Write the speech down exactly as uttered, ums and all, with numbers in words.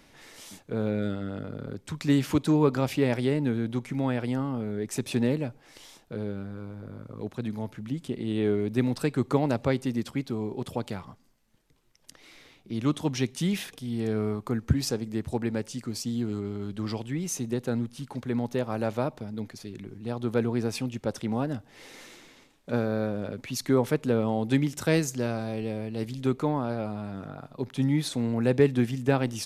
Euh, toutes les photographies aériennes, documents aériens euh, exceptionnels euh, auprès du grand public et euh, démontrer que Caen n'a pas été détruite aux, aux trois quarts. Et l'autre objectif, qui euh, colle plus avec des problématiques aussi euh, d'aujourd'hui, c'est d'être un outil complémentaire à l'A V A P, donc c'est l'aire de valorisation du patrimoine, euh, puisque en fait, là, en deux mille treize, la, la, la ville de Caen a, a obtenu son label de ville d'art et d'histoire.